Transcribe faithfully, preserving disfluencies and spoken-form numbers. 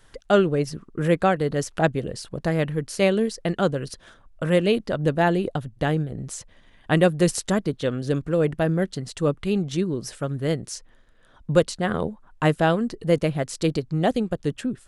always regarded as fabulous, what I had heard sailors and others relate of the Valley of Diamonds, and of the stratagems employed by merchants to obtain jewels from thence. But now I found that they had stated nothing but the truth,